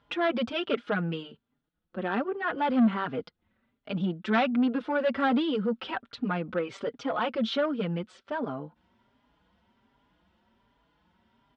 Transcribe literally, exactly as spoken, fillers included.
tried to take it from me, but I would not let him have it, and he dragged me before the Kadi, who kept my bracelet till I could show him its fellow.